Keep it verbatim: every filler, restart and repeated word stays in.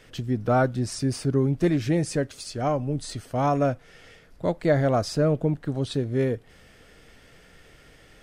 Atividade, Cícero, inteligência artificial, muito se fala. Qual que é a relação? Como que você vê